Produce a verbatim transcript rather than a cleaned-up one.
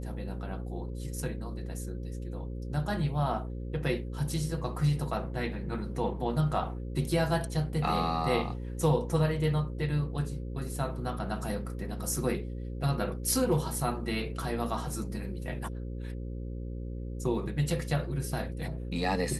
食べながらこうひっそり飲んでたりするんですけど、中にはやっぱりはちじとかくじとか大学に乗るともうなんか出来上がっちゃってて、でそう隣で乗ってるおじ、おじさんとなんか仲良くて、なんかすごいなんだろう、通路挟んで会話が弾んでるみたいなそうでめちゃくちゃうるさいみたいな。嫌です